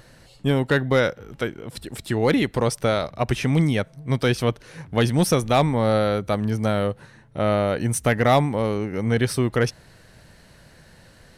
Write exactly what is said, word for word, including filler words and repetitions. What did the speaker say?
Не, ну как бы в, в теории просто, а почему нет? Ну то есть вот возьму, создам, э, там, не знаю, Инстаграм, э, э, нарисую красиво.